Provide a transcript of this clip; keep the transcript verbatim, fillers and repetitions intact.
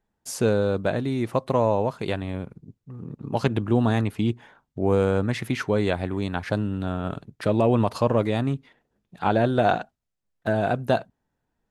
بس آه، بقالي فترة واخد يعني واخد دبلومة يعني فيه، وماشي فيه شوية حلوين عشان آه، إن شاء الله أول ما أتخرج يعني على الأقل آه، أبدأ